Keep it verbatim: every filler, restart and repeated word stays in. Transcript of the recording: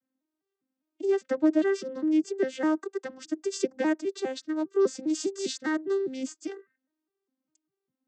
Я с тобой дорожу, но мне тебя жалко, потому что ты всегда отвечаешь на вопросы, не сидишь на одном месте.